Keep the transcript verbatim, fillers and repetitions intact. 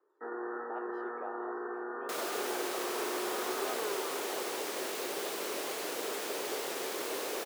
Manche Gase